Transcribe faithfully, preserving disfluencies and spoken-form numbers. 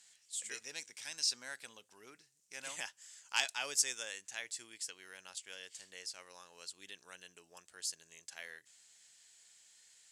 It's true. They, they make the kindest American look rude, you know? Yeah. I, I would say the entire two weeks that we were in Australia, ten days, however long it was, we didn't run into one person in the entire